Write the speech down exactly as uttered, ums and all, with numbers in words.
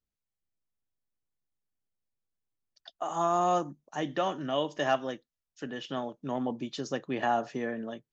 Uh, I don't know if they have like traditional normal beaches like we have here in like